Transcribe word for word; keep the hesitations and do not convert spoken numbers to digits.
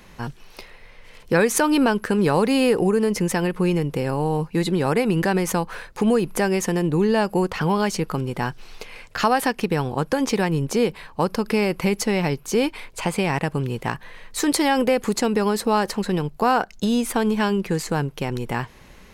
열성인 만큼 열이 오르는 증상을 보이는데요. 요즘 열에 민감해서 부모 입장에서는 놀라고 당황하실 겁니다. 가와사키병 어떤 질환인지 어떻게 대처해야 할지 자세히 알아봅니다. 순천향대 부천병원 소아청소년과 이선향 교수와 함께합니다.